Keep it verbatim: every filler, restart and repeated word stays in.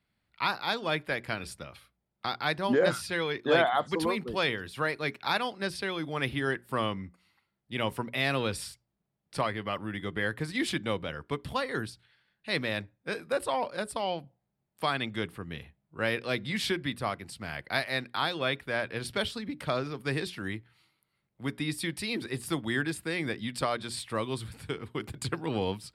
I, I like that kind of stuff. I, I don't yeah. necessarily like yeah, between players, right? Like I don't necessarily want to hear it from, you know, from analysts talking about Rudy Gobert because you should know better. But players, hey man, that's all. That's all fine and good for me, right? Like you should be talking smack, I, and I like that, and especially because of the history with these two teams. It's the weirdest thing that Utah just struggles with the, with the Timberwolves